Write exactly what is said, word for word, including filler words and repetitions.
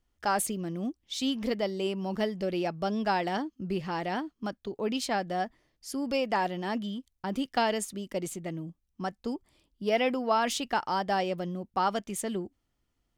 ಕಾಸಿಮನು ಶೀಘ್ರದಲ್ಲೇ ಮೊಘಲ್ ದೊರೆಯ ಬಂಗಾಳ, ಬಿಹಾರ ಮತ್ತು ಒಡಿಶಾದ ಸುಬೇದಾರನಾಗಿ ಅಧಿಕಾರ ಸ್ವೀಕರಿಸಿದನು ಮತ್ತು ಎರಡು ವಾರ್ಷಿಕ ಆದಾಯವನ್ನು ಪಾವತಿಸಲು